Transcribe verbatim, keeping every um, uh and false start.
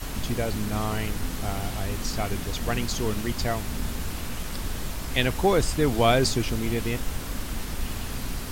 In two thousand nine, uh, I had started this running store in retail. And of course, there was social media then.